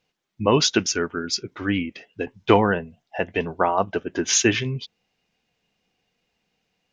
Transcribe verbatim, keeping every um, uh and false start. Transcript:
Most observers agreed that Doran had been robbed of a decision he